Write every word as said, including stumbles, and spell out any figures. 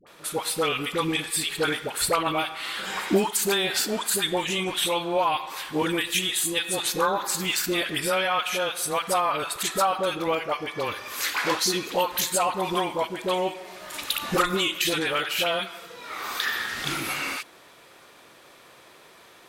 věci, které povstaneme úcty, z úcty k Božímu slovu a budeme číst něco z proroctví z knihy Izajáše z třicáté druhé kapitoly. Prosím o třicátou druhou kapitolu, první čtyři verše.